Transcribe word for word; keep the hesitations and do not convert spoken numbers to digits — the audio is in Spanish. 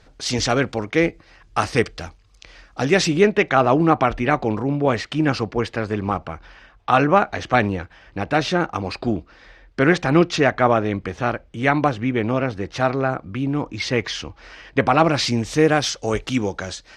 sin saber por qué, acepta. Al día siguiente cada una partirá con rumbo a esquinas opuestas del mapa. Alba a España, Natasha a Moscú. Pero esta noche acaba de empezar y ambas viven horas de charla, vino y sexo, de palabras sinceras o equívocas,